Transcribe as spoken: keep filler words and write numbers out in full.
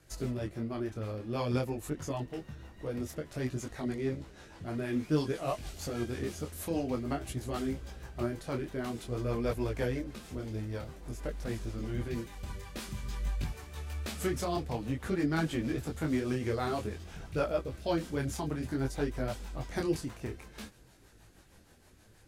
They can run it at a lower level, for example, when the spectators are coming in, and then build it up so that it's at full when the match is running, and then turn it down to a low level again when the, uh, the spectators are moving. For example, you could imagine, if the Premier League allowed it, that at the point when somebody's going to take a, a penalty kick,